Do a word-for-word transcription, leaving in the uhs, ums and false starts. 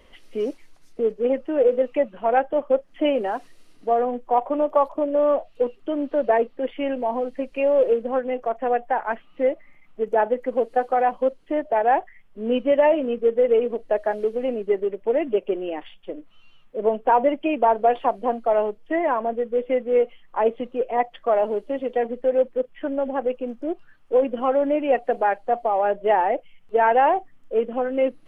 যেহেতু এদেরকে ধরা তো হচ্ছেই না, বরং কখনো কখনো অত্যন্ত দায়িত্বশীল মহল থেকেও এই ধরনের কথাবার্তা আসছে যে যাদেরকে হত্যা করা হচ্ছে তারা নিজেরাই নিজেদের এই হত্যাকাণ্ডগুলি নিজেদের উপরে ডেকে নিয়ে আসছেন এবং তাদেরকেই বারবার সাবধান করা হচ্ছে। আমাদের দেশে যে আইসিটি অ্যাক্ট করা হয়েছে সেটার ভিতরে প্রচ্ছন্নভাবে কিন্তু ওই ধরনেরই একটা বার্তা পাওয়া যায়, যারা এই ধরনের